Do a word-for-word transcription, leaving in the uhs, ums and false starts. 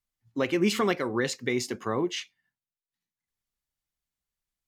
like, at least from like a risk-based approach,